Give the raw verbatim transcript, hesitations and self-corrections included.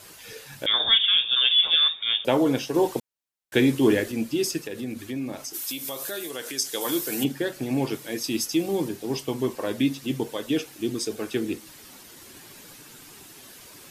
Довольно широко в коридоре один десять - один двенадцать. И пока европейская валюта никак не может найти стимул для того, чтобы пробить либо поддержку, либо сопротивление.